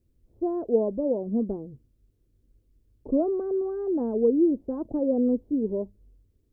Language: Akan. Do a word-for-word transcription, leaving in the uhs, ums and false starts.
sɛ wɔrebɔ wɔn ho ban. Kuroma no ara na wɔyii saa kwaeɛ no sii hɔ